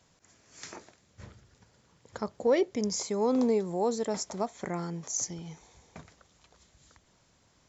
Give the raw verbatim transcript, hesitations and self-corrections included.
какой пенсионный возраст во франции